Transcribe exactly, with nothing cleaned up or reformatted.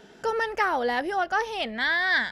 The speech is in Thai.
ก็มันเก่าแล้วพี่โอ๊ตก็เห็นน่ะ